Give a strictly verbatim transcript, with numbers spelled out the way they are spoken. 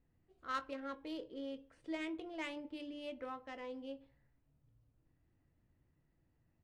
आप यहाँ पे एक स्लैंटिंग लाइन के लिए ड्रॉ कराएंगे।